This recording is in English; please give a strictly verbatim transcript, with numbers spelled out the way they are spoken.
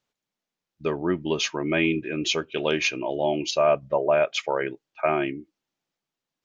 The rublius remained in circulation alongside the lats for a time.